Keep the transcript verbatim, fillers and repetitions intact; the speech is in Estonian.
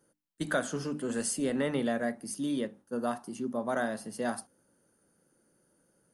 Pikas usutluses C N N ile rääkis Lee, et ta tahtis juba varajases eas